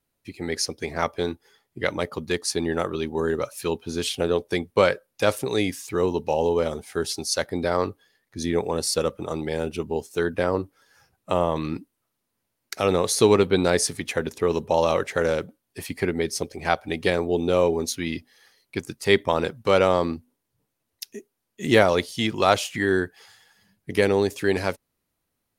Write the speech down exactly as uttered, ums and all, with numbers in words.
if you can make something happen. You got Michael Dixon. You're not really worried about field position, I don't think, but definitely throw the ball away on first and second down because you don't want to set up an unmanageable third down. Um, I don't know. It still would have been nice if he tried to throw the ball out or try to, if he could have made something happen again. We'll know once we get the tape on it. But um, yeah, like he last year, again, only three and a half